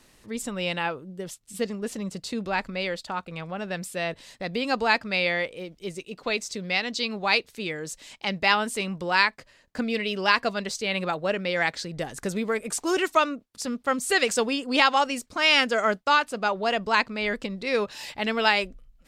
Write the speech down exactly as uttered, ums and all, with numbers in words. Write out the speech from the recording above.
recently, and I was sitting listening to two black mayors talking, and one of them said that being a black mayor it, is it equates to managing white fears and balancing black community lack of understanding about what a mayor actually does, because we were excluded from some from civics, so we we have all these plans or, or thoughts about what a black mayor can do, and then we're like,